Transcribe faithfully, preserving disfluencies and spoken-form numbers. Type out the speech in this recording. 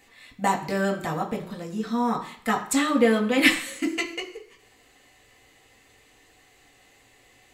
แบบเดิมแต่ว่าเป็นคนละยี่ห้อกับเจ้าเดิมด้วยนะ